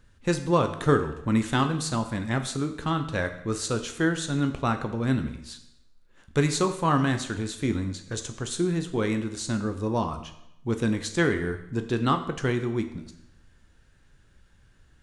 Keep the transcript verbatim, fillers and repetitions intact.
His blood curdled when he found himself in absolute contact with such fierce and implacable enemies. But he so far mastered his feelings as to pursue his way into the center of the lodge, with an exterior that did not betray the weakness